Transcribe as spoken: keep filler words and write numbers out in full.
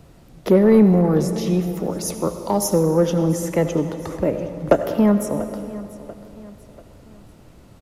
Gary Moore's G-Force were also originally scheduled to play, but cancelled.